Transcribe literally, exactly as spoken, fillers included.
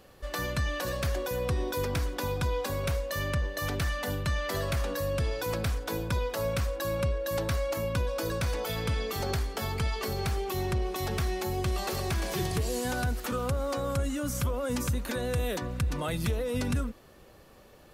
Тебе открою свой секрет моей любви.